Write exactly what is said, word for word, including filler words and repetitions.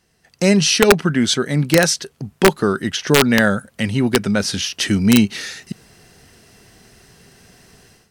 and show producer and guest booker extraordinaire, and he will get the message to me.